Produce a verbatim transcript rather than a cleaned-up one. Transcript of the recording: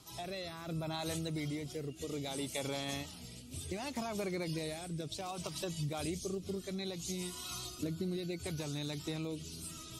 अरे यार बना लेने वीडियो चुर पुर गाड़ी कर रहे हैं, दिमाग खराब करके रख दिया यार। जब से आओ तब से गाड़ी पुर पुर करने लगती है, लगती मुझे देखकर जलने लगते हैं लोग।